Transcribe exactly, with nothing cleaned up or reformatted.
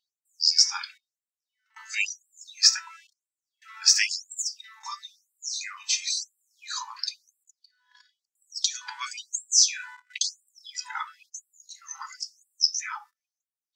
sin estar. Por fin está conmigo. Stacy, quando eu disse e Roberto, de novo a vida, e do Robert, e Robert,